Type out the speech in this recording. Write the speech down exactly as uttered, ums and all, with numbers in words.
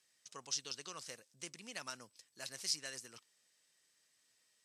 propósitos de conocer de primera mano las necesidades de los